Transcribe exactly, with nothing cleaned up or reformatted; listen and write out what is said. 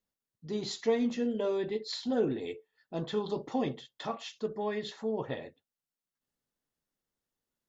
The stranger lowered it slowly until the point touched the boy's forehead.